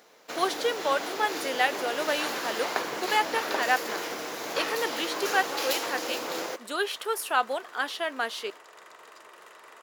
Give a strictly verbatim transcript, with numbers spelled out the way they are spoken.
পশ্চিম বর্ধমান জেলার জলবায়ু ভালো, খুব একটা খারাপ না। এখানে বৃষ্টিপাত হয়ে থাকে জ্যৈষ্ঠ, শ্রাবণ, আষাঢ় মাসে।